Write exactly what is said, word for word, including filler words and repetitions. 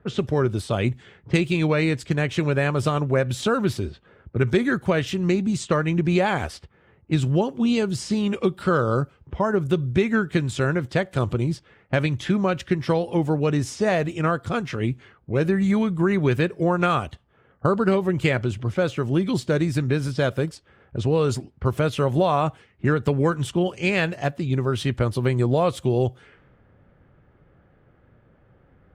supported the site, taking away its connection with Amazon Web Services. But a bigger question may be starting to be asked. Is what we have seen occur part of the bigger concern of tech companies having too much control over what is said in our country, whether you agree with it or not? Herbert Hovenkamp is professor of legal studies and business ethics, as well as professor of law here at the Wharton School and at the University of Pennsylvania Law School.